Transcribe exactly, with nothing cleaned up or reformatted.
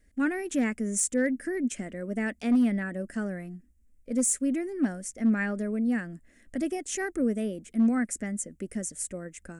Monterey Jack is a stirred curd cheddar without any annatto coloring. It is sweeter than most and milder when young, but it gets sharper with age and more expensive because of storage costs.